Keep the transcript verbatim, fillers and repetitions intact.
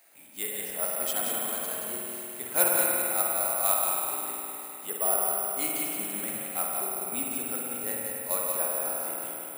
یہ احساس بھی شامل ہونا چاہیے کہ ہر دن آپ کا آخری دن ہے۔ یہ بات ایک ہی چیز میں آپ کو امید سے بھرتی ہے اور یاد آتی ہے۔